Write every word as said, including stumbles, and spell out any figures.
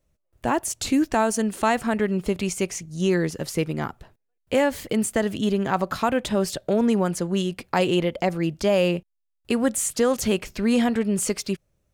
That's two thousand five hundred fifty-six years of saving up. If, instead of eating avocado toast only once a week, I ate it every day, it would still take three hundred sixty